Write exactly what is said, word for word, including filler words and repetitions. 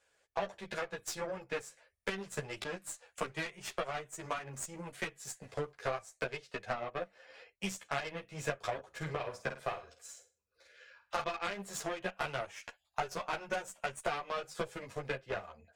Auch die Tradition des Belzenickels, von der ich bereits in meinem siebenundvierzigsten Podcast berichtet habe, ist eine dieser Brauchtümer aus der Pfalz. Aber eins ist heute anders, also anders als damals vor fünfhundert Jahren.